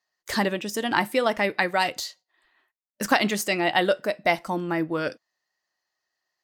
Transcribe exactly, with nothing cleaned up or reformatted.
kind of interested in. I feel like I, I write, it's quite interesting. I, I look back on my work